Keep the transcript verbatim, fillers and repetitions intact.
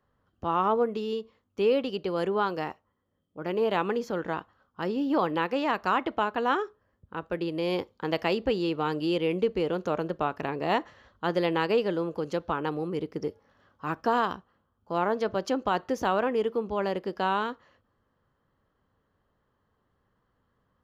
பாவண்டி, தேடிக்கிட்டு வருவாங்க. உடனே ரமணி சொல்கிறா, ஐயோ நகையா, காட்டு பார்க்கலாம் அப்படின்னு அந்த கைப்பையை வாங்கி ரெண்டு பேரும் திறந்து பார்க்குறாங்க. அதில் நகைகளும் கொஞ்சம் பணமும் இருக்குது. அக்கா, குறைஞ்சபட்சம் பத்து சவரன் இருக்கும் போல இருக்குக்கா.